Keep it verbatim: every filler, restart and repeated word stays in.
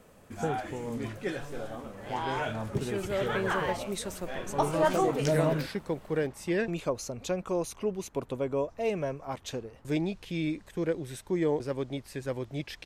Musimy zorganizować mistrzostwo Polski. Mam trzy konkurencje. Michał Sanczenko z klubu sportowego A M M Archery. Wyniki, które uzyskują zawodnicy, zawodniczki